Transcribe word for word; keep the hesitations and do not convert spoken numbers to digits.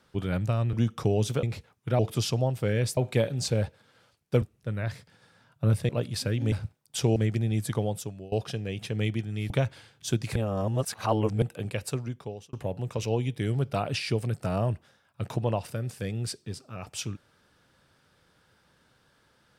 with them down the root cause of it. I think we'd talk to someone first about getting to the, the neck. And I think, like you say, maybe, so maybe they need to go on some walks in nature. Maybe they need to get so they can arm that calibrate and get to the root cause of the problem. Because all you're doing with that is shoving it down, and coming off them things is absolute.